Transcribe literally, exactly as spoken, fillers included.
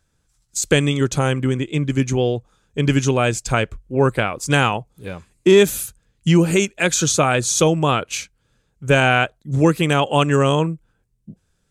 spending your time doing the individual, individualized type workouts. Now, yeah. if you hate exercise so much that working out on your own